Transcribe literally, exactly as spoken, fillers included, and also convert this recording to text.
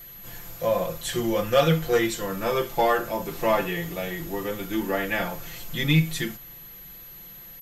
uh, to another place or another part of the project, like we're going to do right now, you need to